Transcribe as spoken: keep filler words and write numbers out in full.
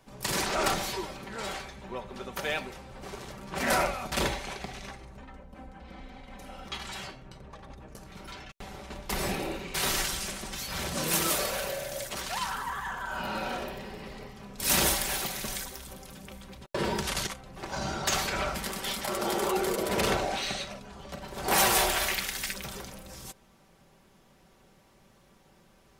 Welcome to the family.